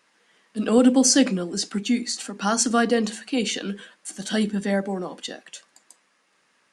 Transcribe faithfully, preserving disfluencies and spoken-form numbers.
An audible signal is produced for passive identification of the type of airborne object.